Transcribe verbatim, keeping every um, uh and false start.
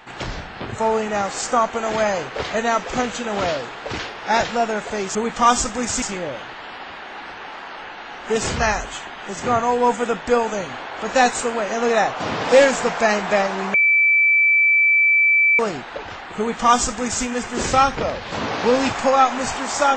Foley now stomping away, and now punching away at Leatherface, who we possibly see here. This match has gone all over the building, but that's the way. And look at that. There's the bang bang we know. Could we possibly see Mister Socko? Will he pull out Mister Socko?